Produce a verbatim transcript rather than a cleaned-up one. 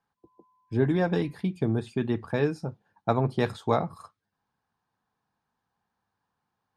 Je lui avais écrit que Monsieur Desprez, avant-hier soir…